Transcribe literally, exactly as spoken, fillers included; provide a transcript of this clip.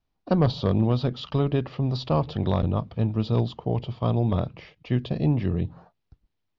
Emerson was excluded from the starting line-up in Brazil's quarter-final match due to injury.